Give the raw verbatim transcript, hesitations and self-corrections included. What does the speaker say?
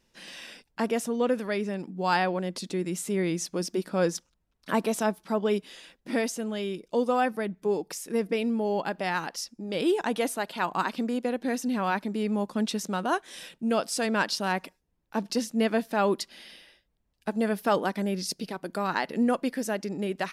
I guess a lot of the reason why I wanted to do this series was because I guess I've probably personally, although I've read books, they've been more about me, I guess, like how I can be a better person, how I can be a more conscious mother, not so much like I've just never felt I've never felt like I needed to pick up a guide, and not because I didn't need the